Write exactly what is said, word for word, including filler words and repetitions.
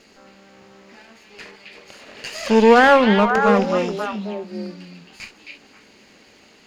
сериал на твоей.